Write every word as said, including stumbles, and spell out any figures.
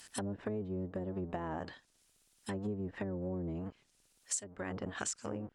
I'm afraid you had better be bad. I give you fair warning, said Brandon huskily.